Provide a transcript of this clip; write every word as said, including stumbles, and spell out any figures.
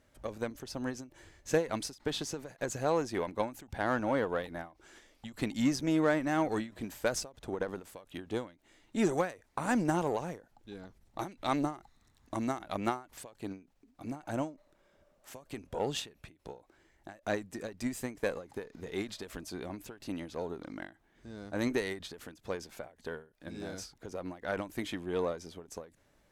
of them for some reason, say, I'm suspicious of as hell as you. I'm going through paranoia right now. You can ease me right now, or you can fess up to whatever the fuck you're doing. Either way, I'm not a liar. Yeah. I'm I'm not. I'm not. I'm not fucking, I'm not, I don't fucking bullshit people. I, I, do, I do think that, like, the, the age difference, I'm thirteen years older than Mare. Yeah. I think the age difference plays a factor in yeah. this, because I'm like, I don't think she realizes what it's like